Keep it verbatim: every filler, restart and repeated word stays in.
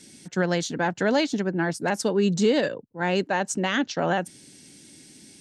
relationship after relationship with narcissists. That's what we do, right? That's natural. That's